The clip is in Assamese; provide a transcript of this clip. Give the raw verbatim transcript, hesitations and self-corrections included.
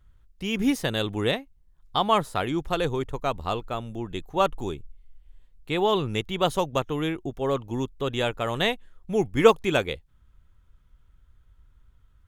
টিভি চেনেলবোৰে আমাৰ চাৰিওফালে হৈ থকা ভাল কামবোৰ দেখুওৱাতকৈ কেৱল নেতিবাচক বাতৰিৰ ওপৰত গুৰুত্ব দিয়াৰ কাৰণে মোৰ বিৰক্তি লাগে।